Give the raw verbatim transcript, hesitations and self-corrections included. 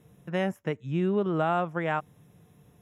this, that you love reality